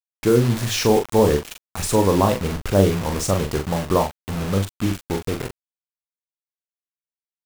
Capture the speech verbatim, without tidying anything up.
During this short voyage, I saw the lightning playing on the summit of Mont Blanc in the most beautiful figures.